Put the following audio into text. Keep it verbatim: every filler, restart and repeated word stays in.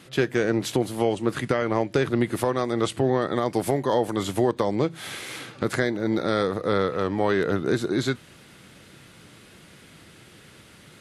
checken en stond vervolgens met gitaar in de hand tegen de microfoon aan. En daar sprongen een aantal vonken over naar zijn voortanden. Hetgeen een uh, uh, uh, mooie... Uh, is, is het...